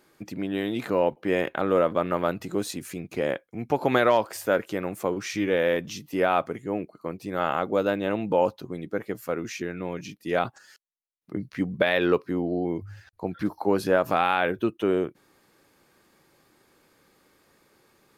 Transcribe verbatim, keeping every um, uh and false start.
venti milioni di copie, allora vanno avanti così finché un po' come Rockstar che non fa uscire G T A perché comunque continua a guadagnare un botto, quindi perché fare uscire il nuovo G T A più bello, più con più cose da fare, tutto